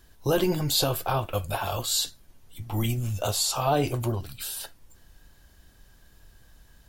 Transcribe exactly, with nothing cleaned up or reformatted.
Letting himself out of the house, he breathed a sigh of relief.